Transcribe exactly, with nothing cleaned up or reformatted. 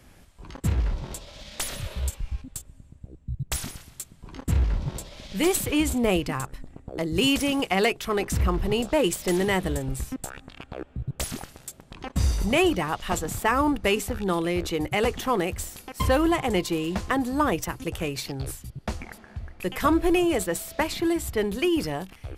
This is Nedap, a leading electronics company based in the Netherlands. Nedap has a sound base of knowledge in electronics, solar energy and light applications. The company is a specialist and leader